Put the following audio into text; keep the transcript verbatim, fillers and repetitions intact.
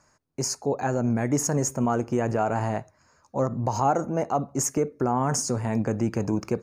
इसको as a medicine इस्तेमाल किया जा रहा है। और भारत में अब इसके प्लांट्स जो हैं गद्दी के दूध के